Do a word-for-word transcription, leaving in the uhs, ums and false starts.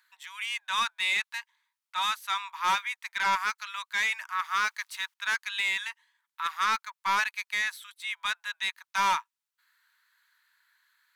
जुड़ी दऽ देत तऽ संभावित ग्राहक लोकनि अहाँक क्षेत्रक लेल अहाँक पार्क के सूचीबद्ध देखता।